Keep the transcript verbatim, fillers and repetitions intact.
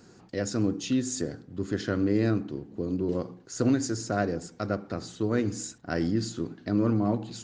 essa notícia do fechamento, quando são necessárias adaptações a isso, é normal que isso